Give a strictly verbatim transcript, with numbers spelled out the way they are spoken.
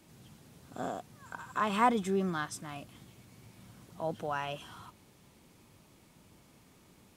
Uh, I had a dream last night. Oh boy.